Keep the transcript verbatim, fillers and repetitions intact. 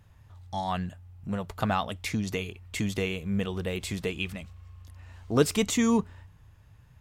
on when it'll come out like Tuesday, Tuesday, middle of the day, Tuesday evening. Let's get to